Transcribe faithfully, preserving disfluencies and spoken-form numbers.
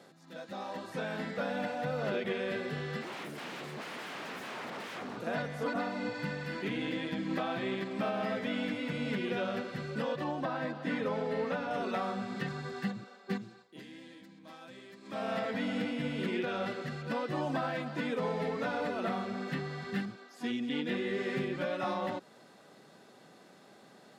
Berge, Herz und Hand, immer, immer wieder, nur du mein Tiroler Land. Immer, immer wieder, nur du mein Tiroler Land. Ziehen die Nebel auf.